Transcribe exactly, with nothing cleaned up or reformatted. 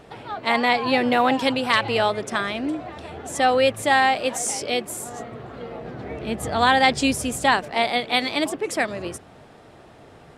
and that you know no one can be happy all the time. So it's uh, it's it's it's a lot of that juicy stuff, and and, and it's a Pixar movie.